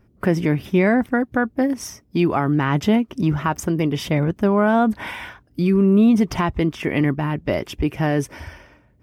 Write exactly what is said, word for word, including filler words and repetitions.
because you're here for a purpose. You are magic. You have something to share with the world. You need to tap into your inner bad bitch, because